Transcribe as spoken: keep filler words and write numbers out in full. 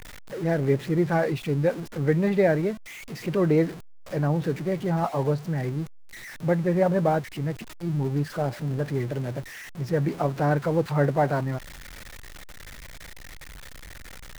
यार web series हाँ stranger Wednesday आ रही है, इसके तो डेज अनाउंस हो चुके हैं कि हाँ अगस्त में आएगी। बट जैसे आपने बात की ना कि मूवीज का असली मजा थिएटर में आता है, जैसे अभी अवतार का वो थर्ड पार्ट आने वाला